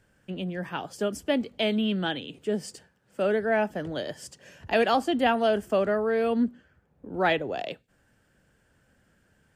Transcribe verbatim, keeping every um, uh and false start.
in your house. Don't spend any money. Just photograph and list. I would also download Photo Room right away.